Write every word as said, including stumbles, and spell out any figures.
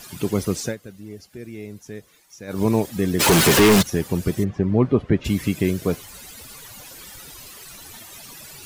tutto questo set di esperienze, servono delle competenze, competenze molto specifiche in questo